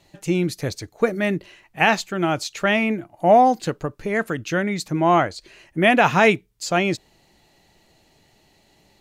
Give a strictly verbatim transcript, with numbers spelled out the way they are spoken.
Teams test equipment, astronauts train, all to prepare for journeys to Mars. Amanda Hite, science